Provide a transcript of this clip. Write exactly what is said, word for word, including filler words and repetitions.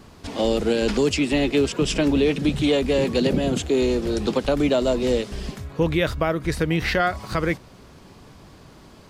और दो चीज़ें हैं कि उसको स्ट्रैंगुलेट भी किया गया है, गले में उसके दुपट्टा भी डाला गया है। होगी अखबारों की समीक्षा। खबरें